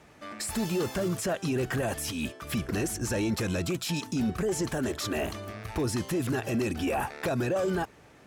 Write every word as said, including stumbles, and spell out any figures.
Studio tańca i rekreacji. Fitness, zajęcia dla dzieci, imprezy taneczne. Pozytywna energia. Kameralna